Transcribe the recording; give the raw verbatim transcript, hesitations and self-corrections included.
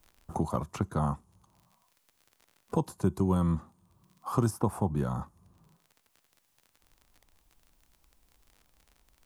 Kucharczyka pod tytułem Chrystofobia.